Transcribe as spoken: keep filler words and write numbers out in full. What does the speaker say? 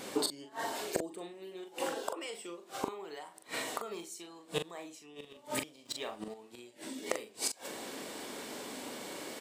que outro minuto começou, vamos lá, começou mais um vídeo de Among Us.